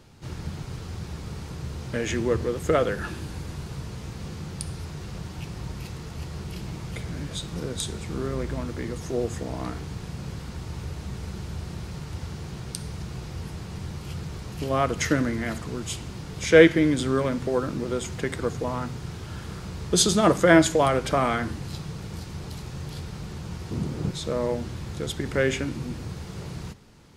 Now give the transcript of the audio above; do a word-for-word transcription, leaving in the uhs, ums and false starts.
as you would with a feather. Okay, so this is really going to be a full fly. A lot of trimming afterwards. Shaping is really important with this particular fly. This is not a fast fly to tie, so just be patient.